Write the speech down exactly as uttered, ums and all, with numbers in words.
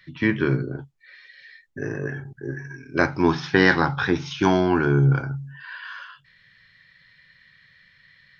euh, euh, l'atmosphère, la pression, le,